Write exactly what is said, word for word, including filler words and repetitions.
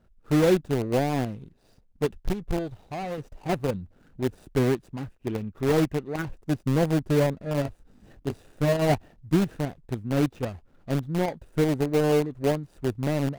Creator wise, that peopled highest heaven with spirits masculine, create at last this novelty on earth, this fair defect of nature, and not fill the world at once with men and